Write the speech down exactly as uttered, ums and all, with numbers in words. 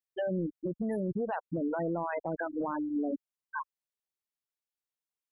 เริ่มนิดนึงที่แบบเหมือนลอยๆตอนกลางวันเลยค่ะ